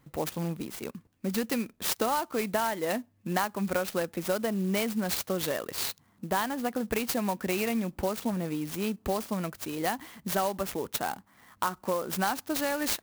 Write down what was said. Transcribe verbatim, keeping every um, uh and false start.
poslovnu viziju. Međutim, što ako i dalje, nakon prošle epizode, ne znaš što želiš? Danas, dakle, pričamo o kreiranju poslovne vizije i poslovnog cilja za oba slučaja. Ako znaš što želiš,